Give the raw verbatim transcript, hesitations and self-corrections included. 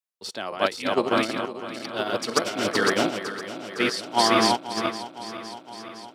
Now by Eagle Blank. Uh, it's a Russian Imperial based on